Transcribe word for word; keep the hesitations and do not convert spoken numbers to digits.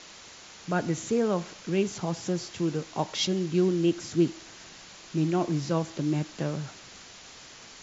But the sale of racehorses through the auction due next week may not resolve the matter.